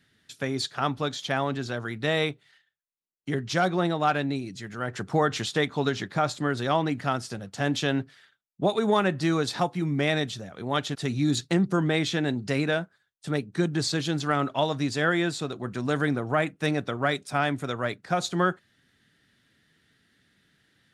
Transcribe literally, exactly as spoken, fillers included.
face complex challenges every day. You're juggling a lot of needs. Your direct reports, your stakeholders, your customers, they all need constant attention. What we want to do is help you manage that. We want you to use information and data to make good decisions around all of these areas so that we're delivering the right thing at the right time for the right customer.